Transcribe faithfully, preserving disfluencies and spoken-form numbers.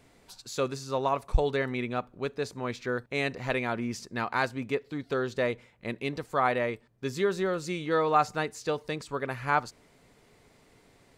So this is a lot of cold air meeting up with this moisture and heading out east. Now, as we get through Thursday and into Friday, the zero zero Z Euro last night still thinks we're going to have